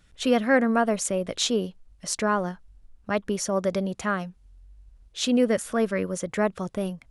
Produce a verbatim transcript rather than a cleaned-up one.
She had heard her mother say that she, Estralla, might be sold at any time. She knew that slavery was a dreadful thing.